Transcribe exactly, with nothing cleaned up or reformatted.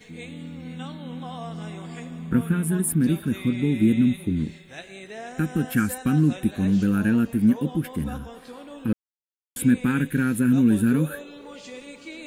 Procházeli jsme rychle chodbou v jednom chumlu. Tato část Panluptikonu byla relativně opuštěná, ale jsme párkrát zahnuli za roh